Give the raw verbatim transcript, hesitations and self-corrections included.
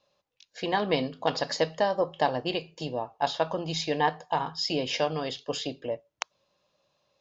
Finalment, quan s'accepta adoptar la directiva, es fa condicionat a si això no és possible.